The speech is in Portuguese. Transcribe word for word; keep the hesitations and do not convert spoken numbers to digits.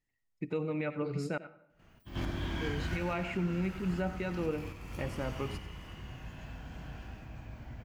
se tornou minha Uhum. profissão. Sim. Eu acho muito desafiadora essa profissão.